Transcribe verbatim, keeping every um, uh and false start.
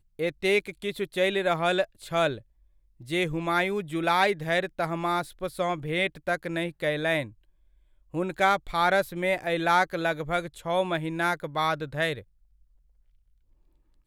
एतेक किछु चलि रहल छल, जे हुमायूँ जुलाई धरि तहमास्पसँ भेट तक नहि कयलनि, हुनका फारसमे अयलाक लगभग छओ महीनाक बाद धरि।